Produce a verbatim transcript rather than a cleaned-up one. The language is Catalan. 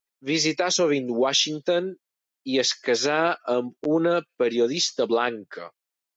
Visità sovint Washington i es casà amb una periodista blanca.